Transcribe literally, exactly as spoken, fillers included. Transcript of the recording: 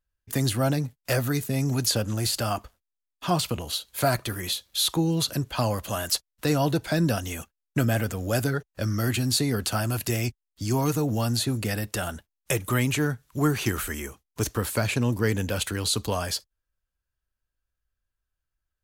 things running, everything would suddenly stop. Hospitals, factories, schools, and power plants, they all depend on you. No matter the weather, emergency, or time of day, you're the ones who get it done. At Grainger, we're here for you with professional-grade industrial supplies.